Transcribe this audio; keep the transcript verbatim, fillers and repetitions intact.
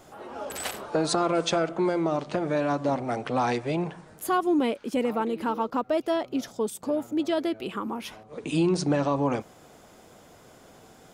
Ես առաջարկում եմ արդեն վերադառնանք լայվին։ Ցավում է Երևանի քաղաքապետը իր խոսքով միջադեպի համար։ Ինձ մեղավոր եմ։